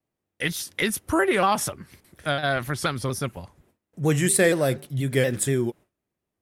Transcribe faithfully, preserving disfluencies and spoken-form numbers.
it's it's pretty awesome uh, for something so simple. Would you say like you get into